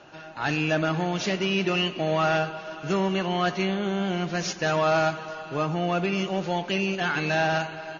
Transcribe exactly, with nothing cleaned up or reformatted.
علمه شديد القوى ذو مرة فاستوى وهو بالأفق الأعلى